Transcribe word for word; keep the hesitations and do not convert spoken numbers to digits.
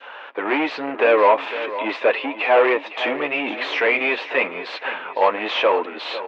The reason thereof is that he carrieth too many extraneous things on his shoulders.